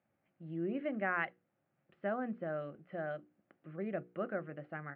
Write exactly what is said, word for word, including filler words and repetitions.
You even got so-and-so to read a book over the summer.